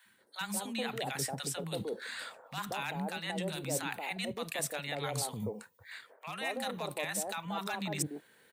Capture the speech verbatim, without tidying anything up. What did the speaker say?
langsung di aplikasi tersebut. Bahkan, kalian juga bisa edit podcast kalian langsung. Melalui Anchor Podcast, kamu akan di